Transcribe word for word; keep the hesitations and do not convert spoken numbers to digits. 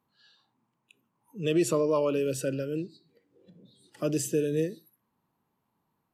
Nebi sallallahu aleyhi ve sellemin hadislerini